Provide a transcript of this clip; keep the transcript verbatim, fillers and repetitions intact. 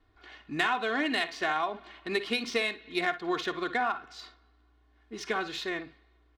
Now they're in exile, and the king's saying, you have to worship other gods. These gods are saying,